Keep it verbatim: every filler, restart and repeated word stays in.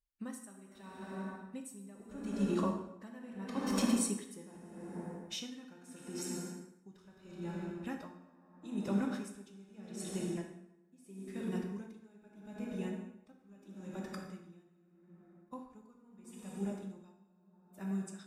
მასწავლეთ რა არა, მეც მინდა უფრო დიდი ვიყო, განა ვერ მატყობთ თითის სიგრძევა. შენ რა გაგზრდის? უთხრა ფერია. რატომ? იმიტომ რომ ხისტოჯინები არ იზრდებიან. ისინი ქვეყნად ბურატინოებად იბადებიან და ბურატინოებად კვდებიან. ოჰ, როგორ მომბეზრდა ბურატინობა. წამოიძახა